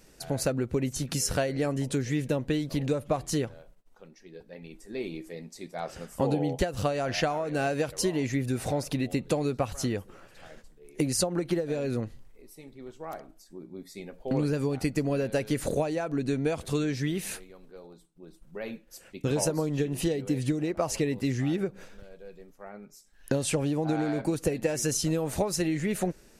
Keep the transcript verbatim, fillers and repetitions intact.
Le responsable politique israélien dit aux Juifs d'un pays qu'ils doivent partir. En deux mille quatre, Ariel Sharon a averti les Juifs de France qu'il était temps de partir. Et il semble qu'il avait raison. Nous avons été témoins d'attaques effroyables de meurtres de Juifs. Récemment, une jeune fille a été violée parce qu'elle était juive. Un survivant de l'Holocauste a été assassiné en France et les Juifs ont